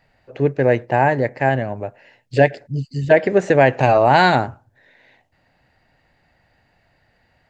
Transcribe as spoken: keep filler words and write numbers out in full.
Tour pela Itália, caramba. Já que, já que você vai estar lá,